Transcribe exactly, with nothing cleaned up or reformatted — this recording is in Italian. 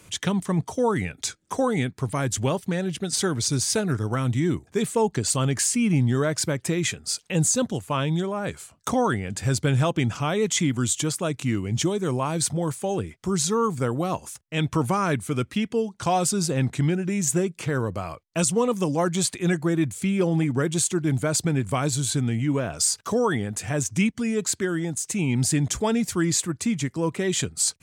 come from Corient. Corient provides wealth management services centered around you. They focus on exceeding your expectations and simplifying your life. Corient has been helping high achievers just like you enjoy their lives more fully, preserve their wealth, and provide for the people, causes, and communities they care about. As one of the largest integrated fee-only registered investment advisors in the U S, Corient has deeply experienced teams in twenty-three strategic locations.